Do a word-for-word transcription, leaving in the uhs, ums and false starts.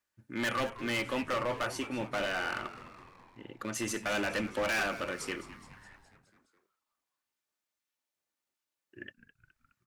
me, ro me compro ropa así como para, eh, ¿cómo se dice? Para la temporada, por decirlo.